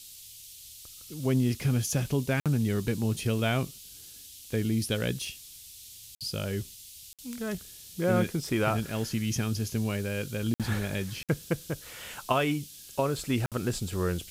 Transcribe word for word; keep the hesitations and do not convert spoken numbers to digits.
when you kind of settle down and you're a bit more chilled out, they lose their edge. So, okay, yeah, I can see that. In an L C D sound system way, they're they're losing their edge. I honestly haven't listened to Ruins